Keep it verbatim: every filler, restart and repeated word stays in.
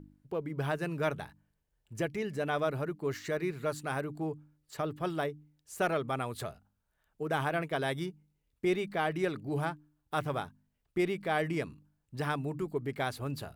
उपविभाजन गर्दा जटिल जनावरहरूको शरीर रचनाहरूको छलफललाई सरल बनाउँछ, उदाहरणका लागि पेरिकार्डियल गुहा अथवा पेरिकार्डियम जहाँ मुटुको विकास हुन्छ।